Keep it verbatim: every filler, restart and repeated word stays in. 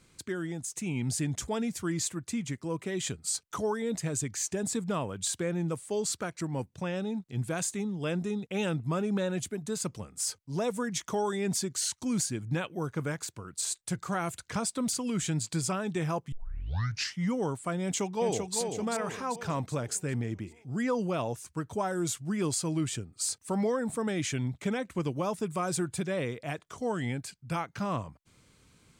Experienced teams in twenty-three strategic locations. Corient has extensive knowledge spanning the full spectrum of planning, investing, lending, and money management disciplines. Leverage Corient's exclusive network of experts to craft custom solutions designed to help you reach your financial goals, financial goals, no matter how complex they may be. Real wealth requires real solutions. For more information, connect with a wealth advisor today at corient dot com.